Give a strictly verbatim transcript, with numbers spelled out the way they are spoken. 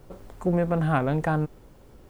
กูมีปัญหาเรื่องการ